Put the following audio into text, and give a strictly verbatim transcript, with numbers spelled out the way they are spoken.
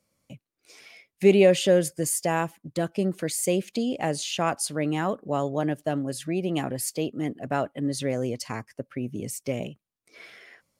Video shows the staff ducking for safety as shots ring out while one of them was reading out a statement about an Israeli attack the previous day.